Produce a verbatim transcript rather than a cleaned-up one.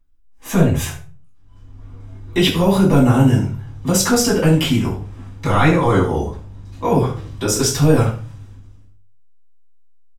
fünf. Ich brauche Bananen. Was kostet ein Kilo? Drei Euro. Oh, das ist teuer.